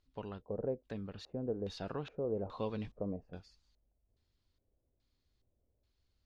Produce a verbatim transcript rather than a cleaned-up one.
por la correcta inversión del desarrollo de las jóvenes promesas.